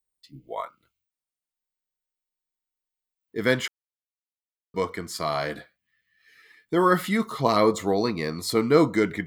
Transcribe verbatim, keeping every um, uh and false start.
twenty-one. Eventually, the book inside. There were a few clouds rolling in, so no good could